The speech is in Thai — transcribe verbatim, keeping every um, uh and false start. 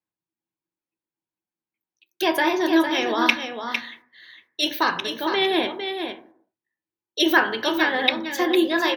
แกจะให้ฉันทำไงวะอีกฝั่งนึงก็แม่อีกฝั่งนึงก็งานฉันทิ้งอะไร